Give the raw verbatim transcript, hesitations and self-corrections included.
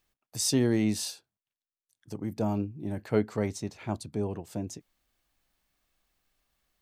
the series that we've done, you know, co-created How to Build Authentic